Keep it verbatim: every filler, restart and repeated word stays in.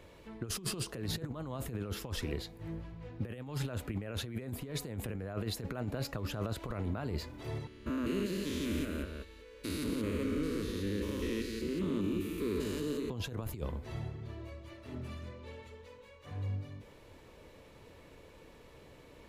los usos que el ser humano hace de los fósiles. Veremos las primeras evidencias de enfermedades de plantas causadas por animales. Conservación.